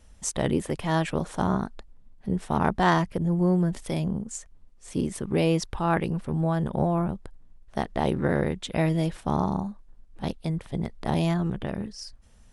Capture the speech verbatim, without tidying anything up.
studies the casual thought, and far back in the womb of things sees the rays parting from one orb that diverge ere they fall by infinite diameters.